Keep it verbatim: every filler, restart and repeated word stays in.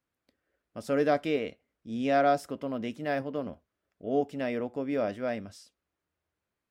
まあ、それだけ言い表すことのできないほどの大きな喜びを味わいます。